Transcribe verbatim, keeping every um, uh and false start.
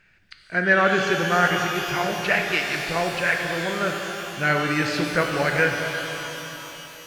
And then I just said to Mark, I said, you told Jack yet? You've told Jack, because I wanted to know whether you sucked up like a